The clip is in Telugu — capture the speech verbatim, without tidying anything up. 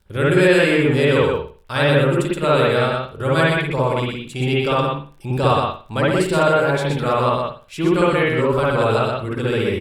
రెండు వేల ఏడు మేలో ఆయన రెండు చిత్రాలైన రొమాంటిక్ కామెడీ చీనీ కామ్ ఇంకా multi starrer action drama shoot out at Lokhandwala విడుదలయ్యాయి.